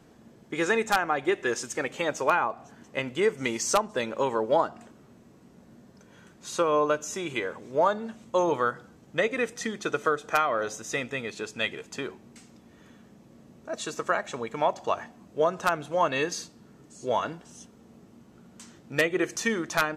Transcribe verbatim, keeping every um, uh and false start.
Because anytime I get this, it's going to cancel out and give me something over one. So let's see here. one over negative two to the first power is the same thing as just negative two. That's just a fraction we can multiply. one times one is one. Negative two times